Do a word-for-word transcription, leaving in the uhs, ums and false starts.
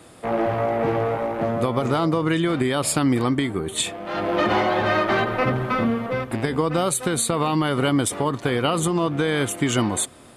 Dobar dan, dobri ljudi, ja sam Milan Bigović. Gde god da ste, sa vama je Vreme sporta i razuma, gde stižemo